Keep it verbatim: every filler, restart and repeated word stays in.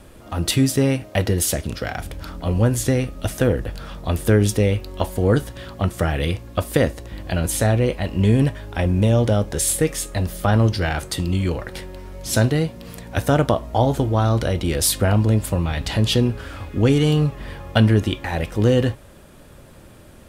On Tuesday, I did a second draft. On Wednesday, a third. On Thursday, a fourth. On Friday, a fifth. And on Saturday at noon, I mailed out the sixth and final draft to New York. Sunday, I thought about all the wild ideas scrambling for my attention, waiting under the attic lid.